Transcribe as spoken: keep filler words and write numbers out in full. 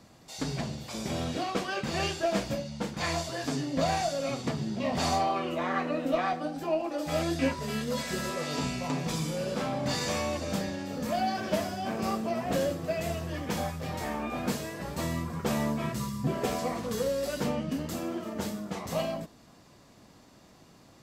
Come with me, baby, I wish you would. A whole lot of love is gonna make it feel good. Ready, everybody, baby. Yes, I'm ready.